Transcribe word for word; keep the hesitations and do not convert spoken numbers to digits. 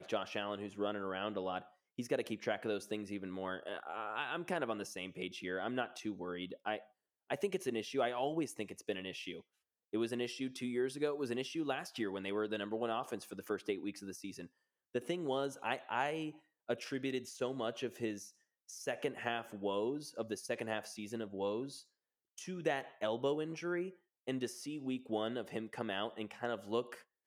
Josh Allen, who's running around a lot, he's got to keep track of those things even more. I, I'm kind of on the same page here. I'm not too worried. I, I think it's an issue. I always think it's been an issue. It was an issue two years ago. It was an issue last year when they were the number one offense for the first eight weeks of the season. The thing was, I, I attributed so much of his second half woes, of the second half season of woes, to that elbow injury, and to see week one of him come out and kind of look